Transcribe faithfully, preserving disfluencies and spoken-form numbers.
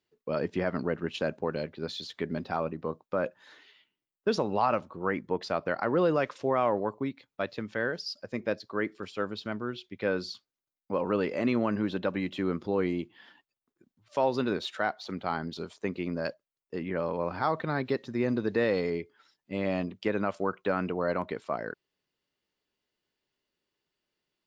well, if you haven't read Rich Dad Poor Dad, because that's just a good mentality book. But there's a lot of great books out there. I really like four hour Workweek by Tim Ferriss. I think that's great for service members because, well, really anyone who's a W two employee falls into this trap sometimes of thinking that, you know, well, how can I get to the end of the day and get enough work done to where I don't get fired?